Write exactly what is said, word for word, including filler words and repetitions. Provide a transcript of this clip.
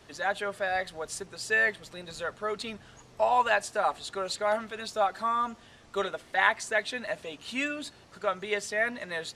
It's Atrofax, what's Sip the Six, what's lean dessert protein, all that stuff. Just go to scar hunt fitness dot com, go to the facts section, F A Qs, click on B S N, and there's